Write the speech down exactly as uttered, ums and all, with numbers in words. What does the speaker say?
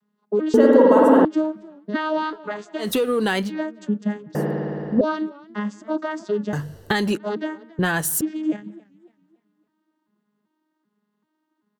iṣẹ́ tó bá fà ẹ̀tọ́rọ̀ Nigeria and the other na